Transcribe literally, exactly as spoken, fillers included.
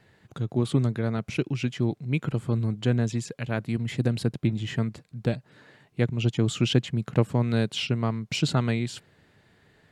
głosu nagrana przy użyciu mikrofonu Genesis Radium siedemset pięćdziesiąt D. Jak możecie usłyszeć, mikrofon trzymam przy samej